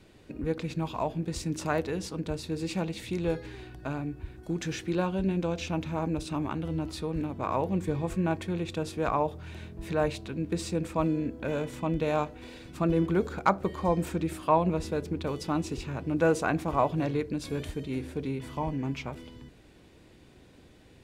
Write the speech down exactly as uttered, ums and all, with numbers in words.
wirklich noch auch ein bisschen Zeit ist und dass wir sicherlich viele ähm, gute Spielerinnen in Deutschland haben. Das haben andere Nationen aber auch. Und wir hoffen natürlich, dass wir auch vielleicht ein bisschen von, äh, von, der, von dem Glück abbekommen für die Frauen, was wir jetzt mit der U zwanzig hatten. Und dass es einfach auch ein Erlebnis wird für die, für die Frauenmannschaft.